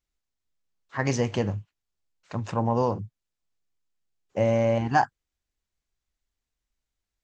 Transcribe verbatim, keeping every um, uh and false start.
حاجة زي كده. كان في رمضان. آه لا.